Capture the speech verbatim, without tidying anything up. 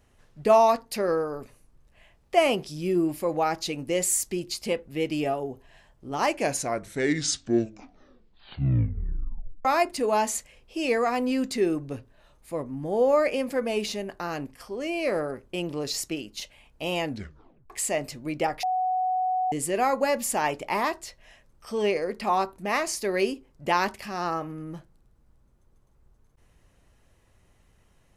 Daughter. Thank you for watching this speech tip video. Like us on Facebook. Subscribe to us here on YouTube. For more information on clear English speech and accent reduction, visit our website at clear talk mastery dot com.